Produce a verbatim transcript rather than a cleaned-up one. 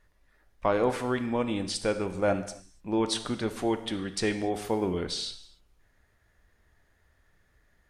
By offering money instead of land, lords could afford to retain more followers.